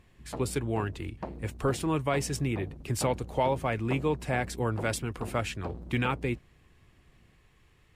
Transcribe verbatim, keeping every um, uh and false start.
Explicit warranty. If personal advice is needed, consult a qualified legal, tax, or investment professional. Do not base